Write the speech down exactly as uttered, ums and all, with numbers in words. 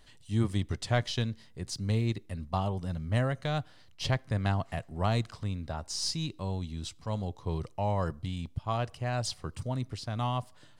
U V protection. It's made and bottled in America. Check them out at ride clean dot co. Use promo code R B Podcast for twenty percent off.